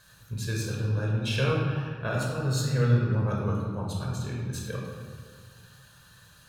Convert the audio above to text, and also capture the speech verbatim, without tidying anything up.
This is a little later in the show, uh, as well as hear a little bit more about the work that Bond Span is doing in this field.